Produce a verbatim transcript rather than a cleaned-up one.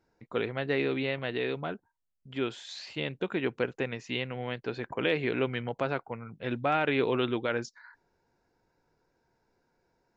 el colegio me haya ido bien, me haya ido mal, yo siento que yo pertenecí en un momento a ese colegio. Lo mismo pasa con el barrio o los lugares